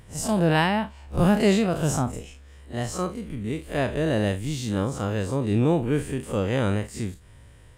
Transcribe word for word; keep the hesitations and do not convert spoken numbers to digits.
Gestion de l'air, protégez votre santé. La santé publique fait appel à la vigilance en raison des nombreux feux de forêt en activité.